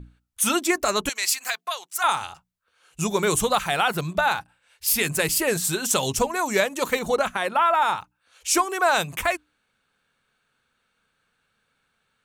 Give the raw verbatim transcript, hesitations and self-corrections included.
直接打得对面心态爆炸。如果没有抽到海拉怎么办？现在限时首充六元就可以获得海拉啦！兄弟们，开